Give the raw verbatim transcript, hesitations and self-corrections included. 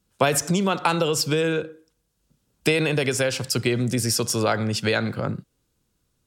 weil es niemand anderes will, denen in der Gesellschaft zu geben, die sich sozusagen nicht wehren können.